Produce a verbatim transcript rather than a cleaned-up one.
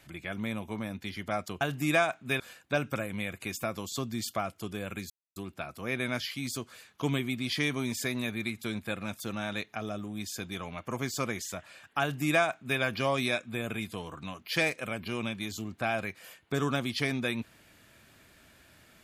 almeno come anticipato, al di là del, dal Premier, che è stato soddisfatto del risultato. Elena Sciso, come vi dicevo, insegna diritto internazionale alla LUISS di Roma. Professoressa, al di là della gioia del ritorno, c'è ragione di esultare per una vicenda in